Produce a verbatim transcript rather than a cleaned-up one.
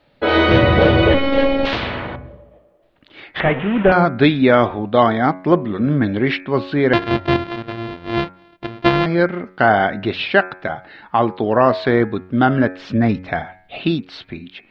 خجودة ضية هدايا طلبلن من رشت وزير قا جشقتا على طراسة بتمملة سنيتا هيت سبيتش